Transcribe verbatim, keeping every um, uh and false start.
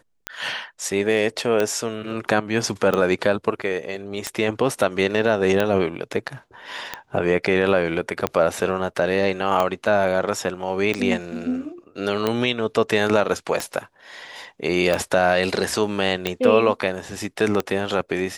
Sí, de hecho es un cambio súper radical porque en mis tiempos también era de ir a la biblioteca. Había que ir a la biblioteca para hacer una tarea y no, ahorita agarras el móvil y en, Ujú. en un minuto tienes la respuesta y hasta el resumen y todo lo Sí, que necesites lo tienes rapidísimo.